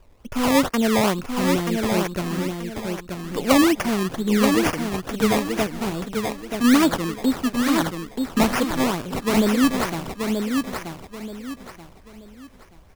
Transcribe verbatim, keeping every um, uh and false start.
Cars and alarms can break. But when you come to the musician to direct their play, imagine each of them, my surprise when the leader said, when the leader said, when the leader said.